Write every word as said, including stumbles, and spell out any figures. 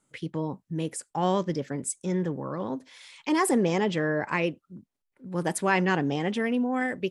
people makes all the difference in the world. And as a manager, I, well, that's why I'm not a manager anymore,